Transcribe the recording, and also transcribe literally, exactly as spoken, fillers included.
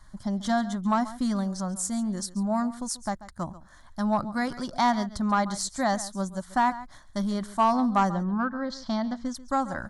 can judge of my feelings on seeing this mournful spectacle, and what greatly added to my distress was the fact that he had fallen by the murderous hand of his brother,